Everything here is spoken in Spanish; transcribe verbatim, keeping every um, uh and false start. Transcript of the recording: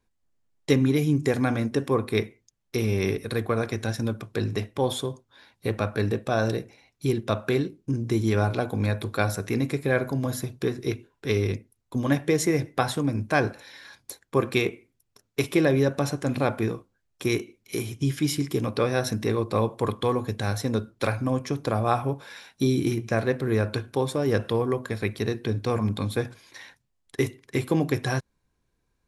te mires internamente porque eh, recuerda que estás haciendo el papel de esposo, el papel de padre y el papel de llevar la comida a tu casa. Tienes que crear como esa especie, como una especie de espacio mental, porque es que la vida pasa tan rápido que es difícil que no te vayas a sentir agotado por todo lo que estás haciendo, trasnochos, trabajo y, y darle prioridad a tu esposa y a todo lo que requiere tu entorno. Entonces, es, es como que estás